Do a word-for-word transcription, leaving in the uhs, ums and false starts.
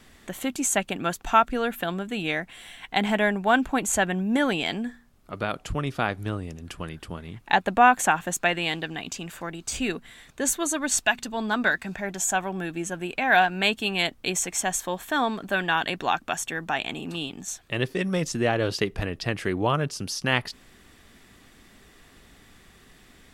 the fifty-second most popular film of the year, and had earned one point seven million dollars, about twenty-five million dollars in twenty twenty, at the box office by the end of nineteen forty-two. This was a respectable number compared to several movies of the era, making it a successful film, though not a blockbuster by any means. And if inmates of the Idaho State Penitentiary wanted some snacks